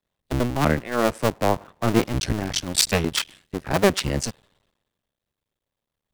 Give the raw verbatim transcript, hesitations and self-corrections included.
in the modern era of football on the international stage. They've had their chances.